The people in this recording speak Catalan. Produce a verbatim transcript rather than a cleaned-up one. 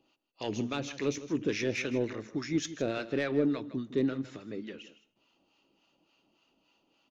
Els mascles protegeixen els refugis que atreuen o contenen femelles.